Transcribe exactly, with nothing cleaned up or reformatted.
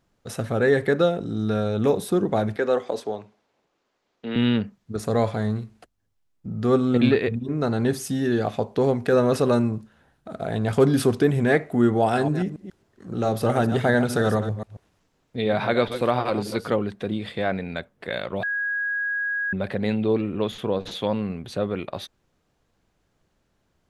سفرية كده للأقصر وبعد كده أروح أسوان. امم. بصراحة يعني دول اللي المكانين أنا نفسي أحطهم كده مثلا، يعني أخد لي صورتين هناك ويبقوا عندي. لا بصراحة دي حاجة نفسي أجربها. هي حاجة بصراحة للذكرى وللتاريخ، يعني انك رحت المكانين دول الأقصر وأسوان بسبب الأثار